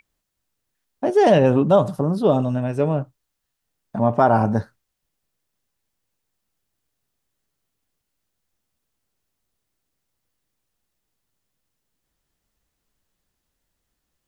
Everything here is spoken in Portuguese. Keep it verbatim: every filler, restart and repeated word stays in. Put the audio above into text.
Mas é, não, tô falando zoando, né? Mas é uma, é uma parada.